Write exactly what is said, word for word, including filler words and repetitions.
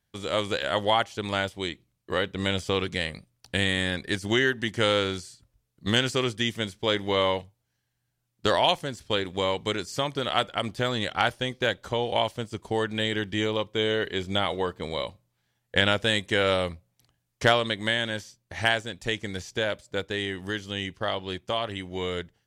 I, was, I, was, I watched them last week, right, the Minnesota game. And it's weird because Minnesota's defense played well. Their offense played well, but it's something I, I'm telling you, I think that co-offensive coordinator deal up there is not working well. And I think uh, Callum McManus hasn't taken the steps that they originally probably thought he would